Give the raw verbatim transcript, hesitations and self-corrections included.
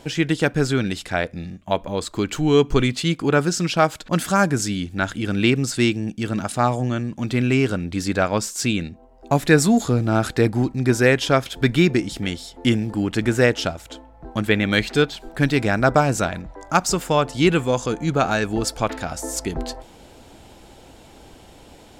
unterschiedlicher Persönlichkeiten, ob aus Kultur, Politik oder Wissenschaft, und frage sie nach ihren Lebenswegen, ihren Erfahrungen und den Lehren, die sie daraus ziehen. Auf der Suche nach der guten Gesellschaft begebe ich mich in gute Gesellschaft. Und wenn ihr möchtet, könnt ihr gern dabei sein. Ab sofort jede Woche überall, wo es Podcasts gibt.